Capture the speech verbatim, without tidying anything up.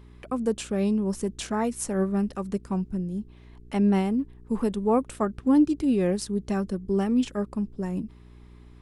of the train was a tried servant of the company, a man who had worked for twenty-two years without a blemish or complaint.